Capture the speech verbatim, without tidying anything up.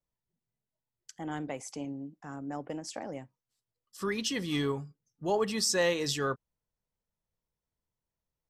And I'm based in uh, Melbourne, Australia. For each of you, what would you say is your